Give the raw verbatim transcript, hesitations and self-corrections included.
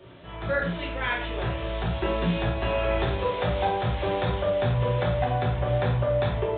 Berkeley graduates.